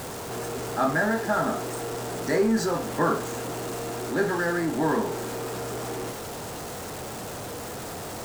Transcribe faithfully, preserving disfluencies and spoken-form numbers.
Americana, Days of Birth, Literary World.